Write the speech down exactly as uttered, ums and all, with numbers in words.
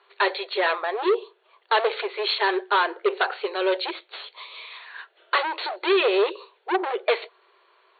at Germany. I'm a physician and a vaccinologist. And today, we will